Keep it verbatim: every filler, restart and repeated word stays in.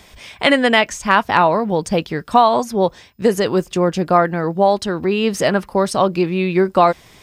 And in the next half hour, we'll take your calls. We'll visit with Georgia gardener Walter Reeves. And of course, I'll give you your garden